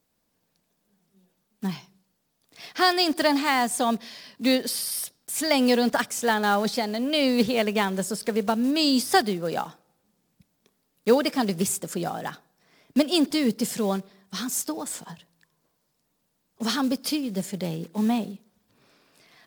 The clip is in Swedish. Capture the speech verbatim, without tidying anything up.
Nej. Han är inte den här som du slänger runt axlarna och känner nu heliga ande så ska vi bara mysa du och jag. Jo, det kan du visst få göra. Men inte utifrån vad han står för. Och vad han betyder för dig och mig.